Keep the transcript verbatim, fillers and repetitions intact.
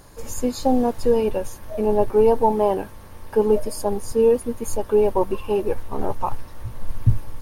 A decision not to aid us in an agreeable manner could lead to some seriously disagreeable behavior on our part.